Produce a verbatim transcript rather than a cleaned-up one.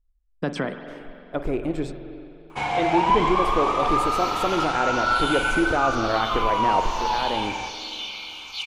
That's right. Okay, interesting. And we've been doing this for, okay, so some, something's not adding up, because you have two thousand that are active right now, but you're adding